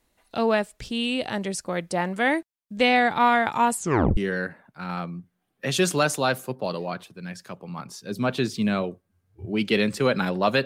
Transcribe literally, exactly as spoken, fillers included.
O F P underscore Denver. There are also here. Um, it's just less live football to watch for the next couple months. As much as, you know, we get into it and I love it,